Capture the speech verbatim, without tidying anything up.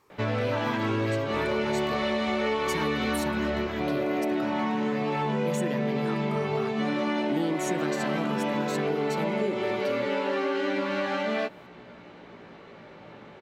ja äärimmäisen varovasti, sain minut särähtämään kielestä kantapäähän ja sydämeni hakkaamaan, niin syvässä horustumassa kuin sen kuulenkin.